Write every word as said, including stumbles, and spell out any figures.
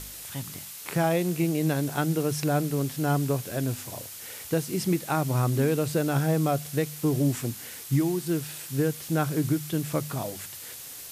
Fremde. Kain ging in ein anderes Land und nahm dort eine Frau. Das ist mit Abraham, der wird aus seiner Heimat wegberufen. Josef wird nach Ägypten verkauft.